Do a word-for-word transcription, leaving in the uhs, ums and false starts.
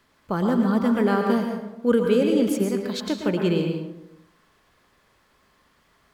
பல மாதங்களாக ஒரு வேலையில் சேர கஷ்டப்படுகிறேன்.